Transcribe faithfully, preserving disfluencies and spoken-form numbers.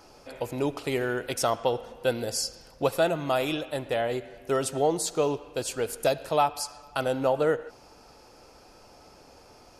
of no clearer example than this. Within a mile in Derry, there is one school that's roof did collapse and another